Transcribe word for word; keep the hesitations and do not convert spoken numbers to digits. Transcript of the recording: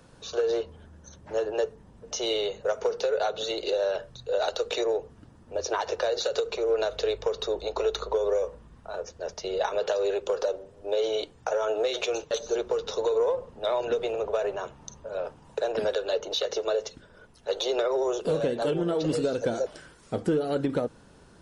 ስለዚህ ነቲ ራፖርተር አብዚ አቶኪሩ መጽናዕት ካይድስ አቶኪሩ ናፍት ሪፖርቱ ኢንክሉድ ከጎብሮ ናፍቲ አመታዊ ሪፖርት ሜይ around May June ሪፖርት ከጎብሮ ናም ሎቢን ምግባሪና ቀንድ መደብናት ኢኒሺያቲቭ ማለት እጂ ነው ኦኬ ቀልሙና ወምስ ጋርካ አብተ አዲምካ